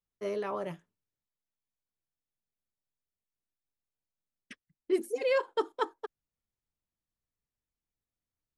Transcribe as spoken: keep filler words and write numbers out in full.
de la hora. ¿En serio?